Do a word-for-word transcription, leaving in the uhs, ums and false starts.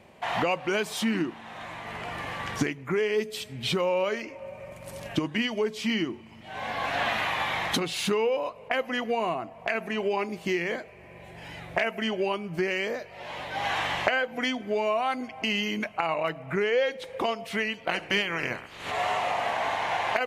God bless you. It's a great joy to be with you, to show everyone, everyone here, everyone there, everyone in our great country, Liberia,